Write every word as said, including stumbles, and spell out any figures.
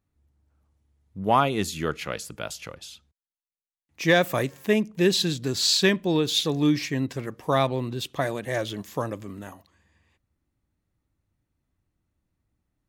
Why is your choice the best choice? Jeff, I think this is the simplest solution to the problem this pilot has in front of him now.